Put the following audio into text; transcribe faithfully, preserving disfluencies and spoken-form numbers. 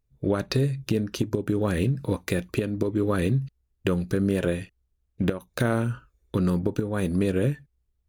Watte gin ki Bobi Wine oket pien Bobi Wine dong pe mite, dok ka onong Bobi Wine mite